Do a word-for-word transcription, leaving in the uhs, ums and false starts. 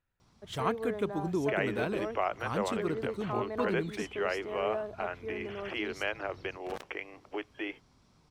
ஷார்ட்கட்ல புகுந்து ஓட்டுனதால காஞ்சிபுரத்துக்கு முப்பது நிமிஷம்